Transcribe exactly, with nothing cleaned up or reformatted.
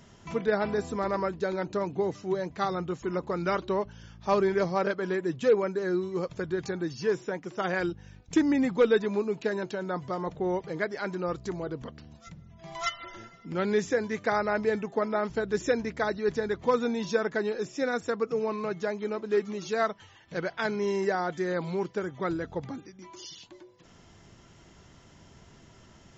fudde hande sumanama janganton gofu en kalando filla kon darto hawrinde horeɓe leyɗe joyi wonde e feddetende G cinq Sahel timmini golleji muɗum keñanto en ɗam Bamako ɓe gaɗi andinore timmode batu nonni syndicat na mbiyen du konɗan fedde syndicat ji wiyetende cause Niger kañum e SYNASEB ɗum wonno jangguinoɓe leydi Niger eɓe anni yaade murtere golle ko balɗe ɗiɗi